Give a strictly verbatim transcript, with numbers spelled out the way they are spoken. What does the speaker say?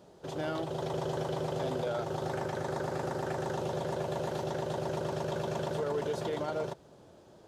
now, and uh, where we just came out of.